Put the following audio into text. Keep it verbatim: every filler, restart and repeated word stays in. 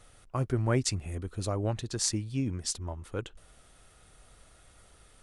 I've been waiting here because I wanted to see you, Mister Mumford.